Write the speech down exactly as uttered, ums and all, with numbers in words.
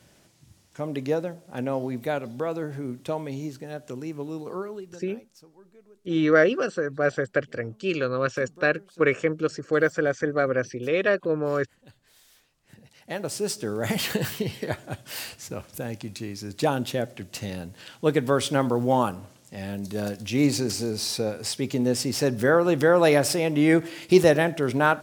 come together. I know we've got a brother who told me he's going to have to leave a little early tonight, so we're good with that. Y ahí vas a, vas a estar tranquilo, no vas a estar, por ejemplo, si fueras a la selva brasilera, como es- And a sister, right? Yeah. So thank you, Jesus. John chapter ten. Look at verse number one. And uh, Jesus is uh, speaking this. He said, "Verily, verily, I say unto you, he that enters not